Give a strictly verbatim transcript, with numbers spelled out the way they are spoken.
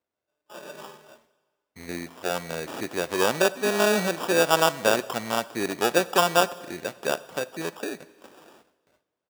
Utan Studieförbundet hälsar alla välkomna till Överståndet U S A trettiotre.